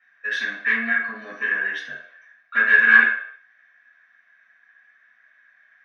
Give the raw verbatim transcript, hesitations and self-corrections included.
Desempeña como periodista. Catedral